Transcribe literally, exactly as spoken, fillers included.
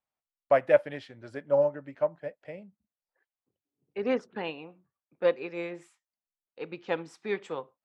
by definition, does it no longer become pain? It is pain, but it is it becomes spiritual